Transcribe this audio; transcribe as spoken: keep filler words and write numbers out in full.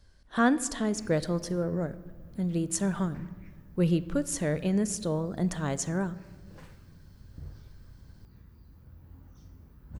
Hans ties Gretel to a rope and leads her home, where he puts her in a stall and ties her up.